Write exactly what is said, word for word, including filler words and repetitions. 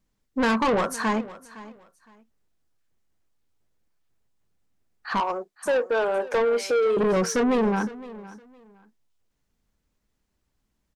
那换我猜。好，这个东西有生命吗？